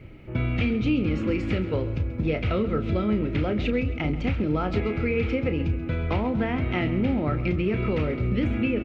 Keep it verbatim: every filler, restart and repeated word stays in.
Ingeniously simple, yet overflowing with luxury and technological creativity. All that and more in the Accord. This vehicle